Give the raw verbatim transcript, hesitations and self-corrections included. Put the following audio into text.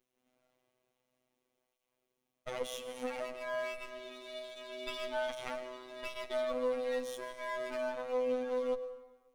أشهد أن محمدًا رسول الله.